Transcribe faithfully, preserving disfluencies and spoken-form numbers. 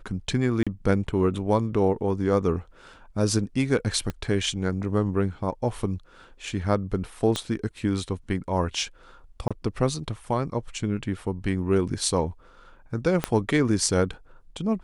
continually bent towards one door or the other, as in eager expectation, and remembering how often she had been falsely accused of being arch, thought the present a fine opportunity for being really so, and therefore gaily said, "Do not